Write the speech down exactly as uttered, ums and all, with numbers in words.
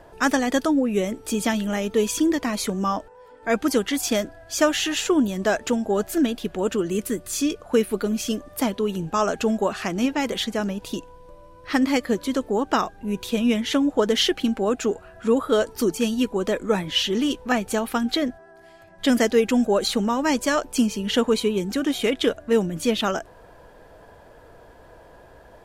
阿德莱德动物园即将迎来一对新的大熊猫，而不久之前消失数年的中国自媒体博主李子柒恢复更新，再度引爆了中国海内外的社交媒体。憨态可掬的国宝与田园生活的视频博主如何组建一国的软实力外交方阵？正在对中国熊猫外交进行社会学研究的学者为我们介绍了